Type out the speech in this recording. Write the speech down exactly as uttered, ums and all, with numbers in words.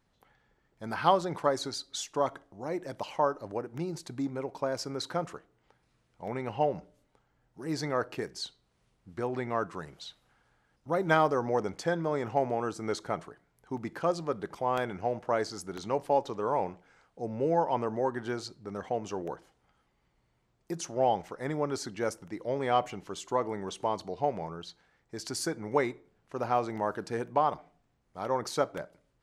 And the housing crisis struck right at the heart of what it means to be middle class in this country. Owning a home, raising our kids, building our dreams. Right now, there are more than ten million homeowners in this country who, because of a decline in home prices that is no fault of their own, owe more on their mortgages than their homes are worth. It's wrong for anyone to suggest that the only option for struggling responsible homeowners is to sit and wait for the housing market to hit bottom. I don't accept that.